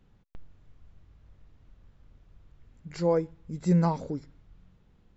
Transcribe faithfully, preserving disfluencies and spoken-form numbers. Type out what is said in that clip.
джой иди нахуй